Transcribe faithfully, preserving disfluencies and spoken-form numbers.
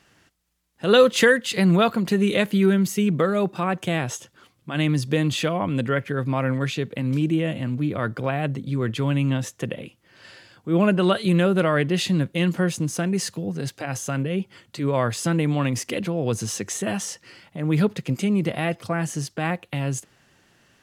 Hello, church, and welcome to the F U M C Borough Podcast. My name is Ben Shaw. I'm the Director of Modern Worship and Media, and we are glad that you are joining us today. We wanted to let you know that our edition of In-Person Sunday School this past Sunday to our Sunday morning schedule was a success, and we hope to continue to add classes back as